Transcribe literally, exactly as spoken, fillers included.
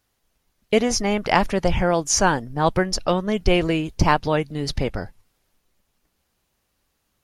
It is named after the Herald Sun, Melbourne's only daily tabloid newspaper.